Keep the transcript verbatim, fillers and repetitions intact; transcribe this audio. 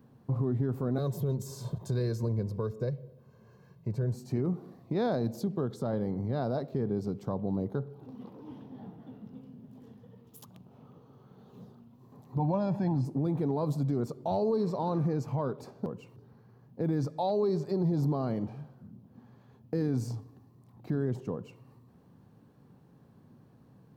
Who are here for announcements. Today is Lincoln's birthday. He turns two. Yeah, it's super exciting. Yeah, that kid is a troublemaker. But one of the things Lincoln loves to do, it's always on his heart. It is always in his mind, is Curious George.